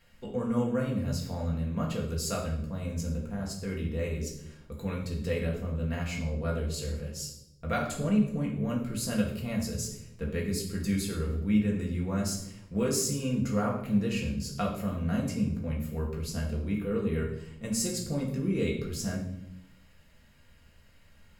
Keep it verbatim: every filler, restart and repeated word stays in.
or no rain has fallen in much of the southern plains in the past thirty days, according to data from the National Weather Service. About twenty point one percent of Kansas, the biggest producer of wheat in the U S, was seeing drought conditions, up from nineteen point four percent a week earlier and six point three eight percent